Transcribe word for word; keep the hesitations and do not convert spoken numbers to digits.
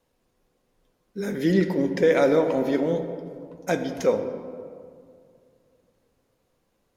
La ville comptait alors environ habitants.